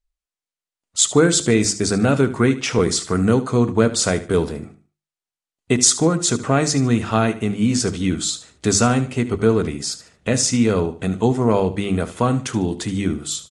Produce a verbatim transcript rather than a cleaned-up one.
Squarespace is another great choice for no-code website building. It scored surprisingly high in ease of use, design capabilities, S E O, and overall being a fun tool to use.